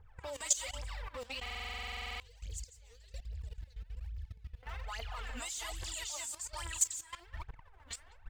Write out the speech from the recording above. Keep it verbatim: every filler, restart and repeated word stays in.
mission will be while on the mission, he shifts one